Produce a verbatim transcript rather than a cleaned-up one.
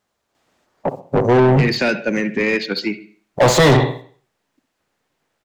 Ujú. Exactamente eso, sí. ¿O sí?